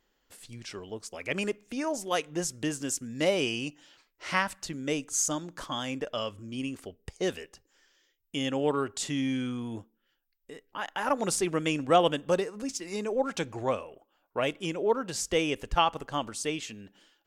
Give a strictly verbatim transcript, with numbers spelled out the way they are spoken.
future looks like. I mean, it feels like this business may have to make some kind of meaningful pivot in order to, I, I don't want to say remain relevant, but at least in order to grow, right? In order to stay at the top of the conversation